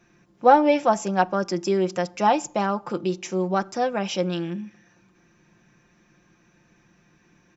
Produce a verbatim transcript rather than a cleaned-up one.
One way for Singapore to deal with the dry spell could be through water rationing.